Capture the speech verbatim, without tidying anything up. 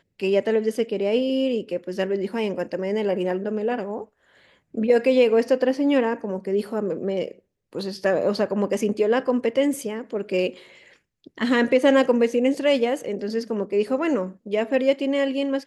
que ya tal vez ya se quería ir y que pues tal vez dijo, ay, en cuanto me den el aguinaldo me largo, vio que llegó esta otra señora, como que dijo, "Ah, me, me- pues está, o sea, como que sintió la competencia, porque, ajá, empiezan a competir entre ellas, entonces como que dijo, bueno, ya Fer ya tiene a alguien más